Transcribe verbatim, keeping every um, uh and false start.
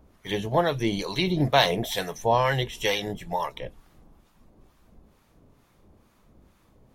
It is one of the leading banks in the foreign exchange market.